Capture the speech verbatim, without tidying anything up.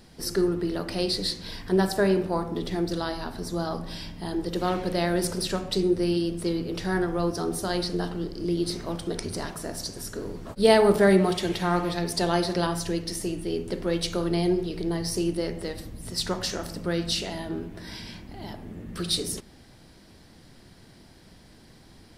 The school will be located, and that's very important in terms of L I A F as well. Um, the developer there is constructing the, the internal roads on site, and that will lead ultimately to access to the school. Yeah, we're very much on target. I was delighted last week to see the, the bridge going in. You can now see the, the, the structure of the bridge, um, uh, which is